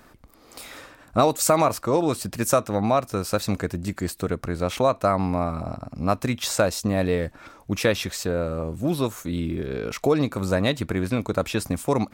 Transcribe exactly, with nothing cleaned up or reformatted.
А вот в Самарской области тридцатого марта совсем какая-то дикая история произошла. Там на три часа сняли учащихся вузов и школьников занятий, привезли на какой-то общественный форум